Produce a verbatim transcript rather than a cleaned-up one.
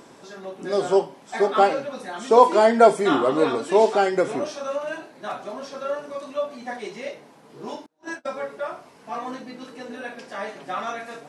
No, so so kind so kind of you. I mean, so kind of you. না জনসাধারণ কতগুলো কি থাকে যে রূপপুরের ব্যাপারটা পারমাণবিক বিদ্যুৎ কেন্দ্রের একটা জানার একটা